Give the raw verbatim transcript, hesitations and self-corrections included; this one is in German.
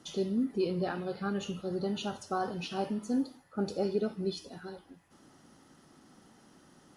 Stimmen, die in der amerikanischen Präsidentschaftswahl entscheidend sind, konnte er jedoch nicht erhalten.